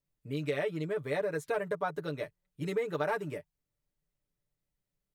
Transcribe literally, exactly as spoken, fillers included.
நீங்க இனிமே வேற ரெஸ்டாரண்ட்ட பாத்துக்கங்க. இனிமே இங்க வராதீங்க.